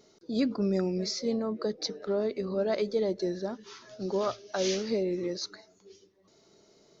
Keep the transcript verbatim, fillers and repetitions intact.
yigumiye mu Misiri nubwo Tripoli ihora igerageza ngo ayohererezwe